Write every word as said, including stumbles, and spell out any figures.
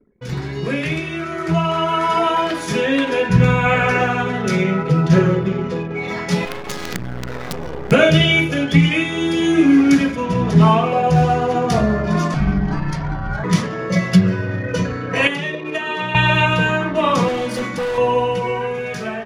We were lost in the night in Kentucky, beneath the beautiful heart. And I was a boy.